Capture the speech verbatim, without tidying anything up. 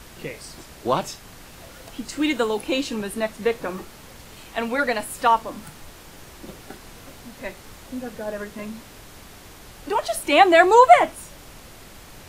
case. What? He tweeted the location of his next victim, and we're gonna stop him. Okay, I think I've got everything. Don't just stand there, move it!